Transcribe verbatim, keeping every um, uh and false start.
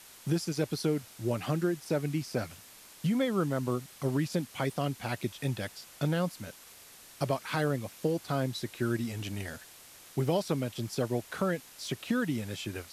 This is episode one hundred seventy-seven. You may remember a recent Python Package Index announcement about hiring a full-time security engineer. We've also mentioned several current security initiatives